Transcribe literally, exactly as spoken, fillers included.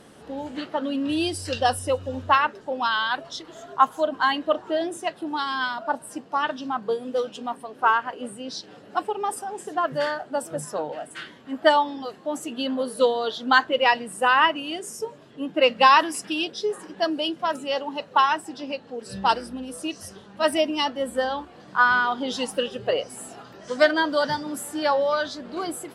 pública, no início do seu contato com a arte, a, forma, a importância que uma, participar de uma banda ou de uma fanfarra existe na formação cidadã das pessoas. Então, conseguimos hoje materializar isso, entregar os kits e também fazer um repasse de recursos para os municípios fazerem adesão ao registro de preço. O governador anuncia hoje duas